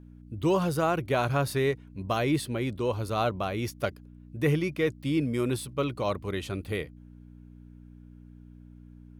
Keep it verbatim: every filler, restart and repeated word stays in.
दो हज़ार ग्यारह से बाईस मई दो हज़ार बाईस तक दिल्ली के तीन म्युनिसिपल कॉर्पोरेशन थे।